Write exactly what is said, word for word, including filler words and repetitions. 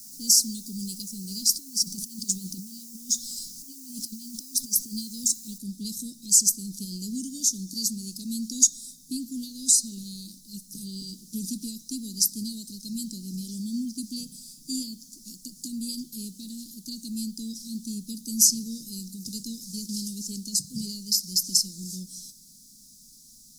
Es una comunicación de gasto de setecientos veinte mil euros para medicamentos destinados al complejo asistencial de Burgos. Son tres medicamentos vinculados a la, a, al principio activo destinado a tratamiento de mieloma múltiple y a, a, también eh, para tratamiento antihipertensivo, en concreto diez mil novecientas unidades de este segundo